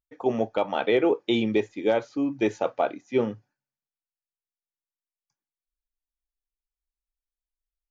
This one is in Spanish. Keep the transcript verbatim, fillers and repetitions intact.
como camarero e investigar su desaparición.